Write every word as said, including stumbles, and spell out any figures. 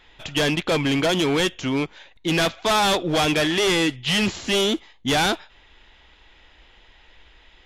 tujaandika mlinganyo wetu, inafaa uangalie jinsi ya